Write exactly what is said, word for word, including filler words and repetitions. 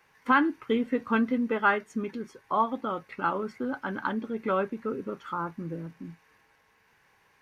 Pfandbriefe konnten bereits mittels Orderklausel an andere Gläubiger übertragen werden.